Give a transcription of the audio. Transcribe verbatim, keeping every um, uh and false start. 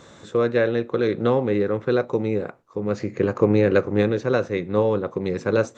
Eso allá en el colegio. No, me dieron fue la comida. ¿Cómo así que la comida? La comida no es a las seis. No, la comida es a las